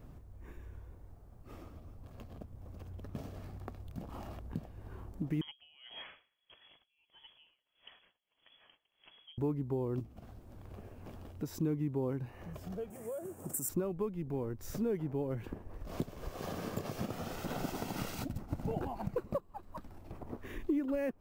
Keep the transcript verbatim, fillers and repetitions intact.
Be boogie board. The snuggie board. Snuggie what? It's a snow boogie board. Snuggie board. You land.